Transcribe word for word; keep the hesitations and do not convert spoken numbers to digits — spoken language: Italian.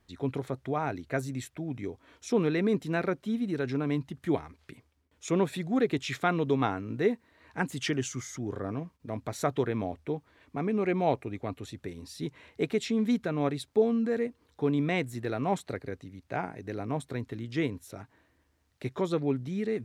I controfattuali, i casi di studio, sono elementi narrativi di ragionamenti più ampi. Sono figure che ci fanno domande, anzi ce le sussurrano, da un passato remoto, ma meno remoto di quanto si pensi, e che ci invitano a rispondere con i mezzi della nostra creatività e della nostra intelligenza. Che cosa vuol dire